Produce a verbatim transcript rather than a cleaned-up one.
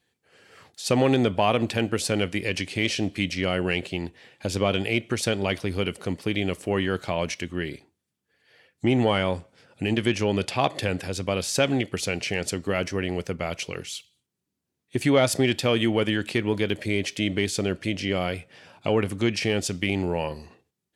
Someone in the bottom ten percent of the education P G I ranking has about an eight percent likelihood of completing a four-year college degree. Meanwhile, an individual in the top tenth has about a seventy percent chance of graduating with a bachelor's. If you asked me to tell you whether your kid will get a P H D based on their P G I, I would have a good chance of being wrong.